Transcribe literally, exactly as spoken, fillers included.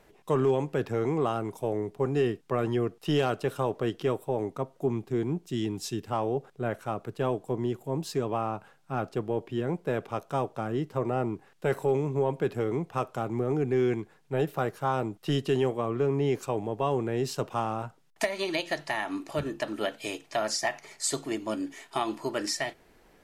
ก็รวมไปถึงลานของพลเอกประยุทธ์ที่อาจจะเข้าไปเกี่ยวข้องกับกลุ่มทุนจีนสีเทาและข้าพเจ้าก็มีความเชื่อว่าอาจจะบ่เพียงแต่พรรคก้าวไกลเท่านั้นแต่คงรวมไปถึงพรรคการเมืองอื่นๆในฝ่ายค้านที่จะยกเอาเรื่องนี้เข้ามาเว้าในสภาแต่อย่างไรก็ตามพลตำรวจเอกต่อศักดิ์สุขวิมลรองผู้บัญชา